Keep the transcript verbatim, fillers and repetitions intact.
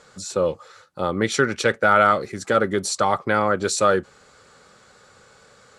So uh, make sure to check that out. He's got a good stock now. I just saw he